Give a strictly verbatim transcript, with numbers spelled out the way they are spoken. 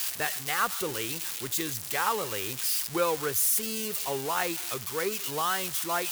that Naphtali, which is Galilee, will receive a light, a great light